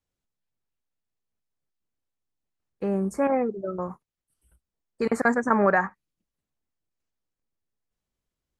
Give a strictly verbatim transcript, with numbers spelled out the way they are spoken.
¿En serio? ¿Quiénes son esas samuras?